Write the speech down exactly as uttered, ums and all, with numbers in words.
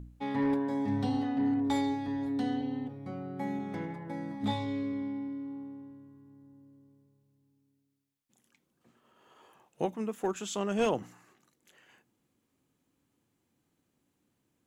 Welcome to Fortress on a Hill.